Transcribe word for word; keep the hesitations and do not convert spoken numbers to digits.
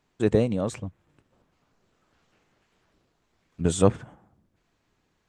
جزء تاني اصلا. بالظبط.